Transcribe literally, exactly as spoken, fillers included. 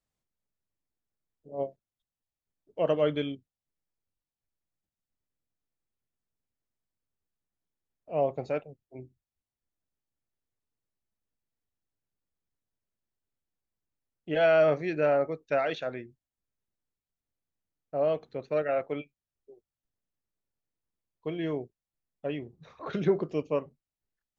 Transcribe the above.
اه، قرب ايدل. اه، كان ساعتها كان- يا ما في ده، انا كنت عايش عليه. اه، كنت بتفرج على كل كل يوم. ايوه. كل يوم كنت بتفرج.